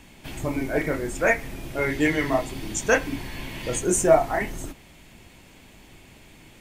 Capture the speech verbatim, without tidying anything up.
von den L K Ws weg, äh, gehen wir mal zu den Städten. Das ist ja eigentlich